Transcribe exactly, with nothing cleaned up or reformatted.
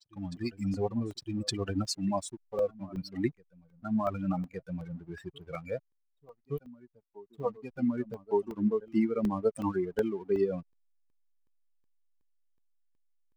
வந்து இந்த உடம்ப வச்சுட்டு நீச்சல் உடைனா சும்மா சூப்பராக இருக்கும் அப்படின்னு சொல்லி நம்ம ஆளுங்க நமக்கு ஏற்ற மாதிரி வந்து பேசிட்டு இருக்கிறாங்க. ஸோ அதுக்கேற்ற மாதிரி தற்போது ரொம்ப தீவிரமாக தன்னுடைய உடல் உடைய